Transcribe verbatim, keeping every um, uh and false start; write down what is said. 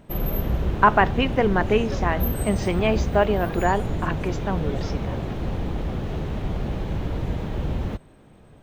A partir del mateix any ensenyà Història Natural a aquesta universitat.